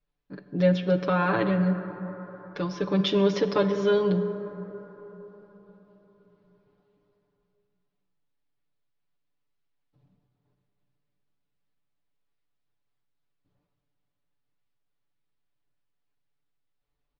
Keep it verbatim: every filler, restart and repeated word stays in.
dentro da tua área, né? Então você continua se atualizando.